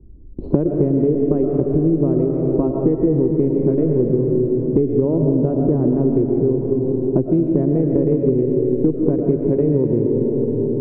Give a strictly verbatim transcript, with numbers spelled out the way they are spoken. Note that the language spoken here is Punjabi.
ਸਰ ਕਹਿੰਦੇ ਭਾਈ ਅੱਠਵੀਂ ਵਾਲੇ ਪਾਸੇ 'ਤੇ ਹੋ ਕੇ ਖੜ੍ਹੇ ਹੋ ਜਾਓ ਅਤੇ ਜੋ ਹੁੰਦਾ ਧਿਆਨ ਨਾਲ ਦੇਖਿਓ। ਅਸੀਂ ਸਹਿਮੇ ਡਰੇ ਜਿਹੇ ਚੁੱਪ ਕਰਕੇ ਖੜ੍ਹੇ ਹੋ ਗਏ।